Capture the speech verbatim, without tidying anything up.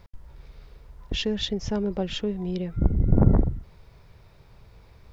шершень самый большой в мире